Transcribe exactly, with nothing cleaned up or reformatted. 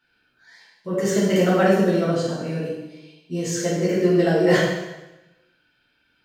Porque es gente que no parece peligrosa a priori, y es gente que te hunde la vida.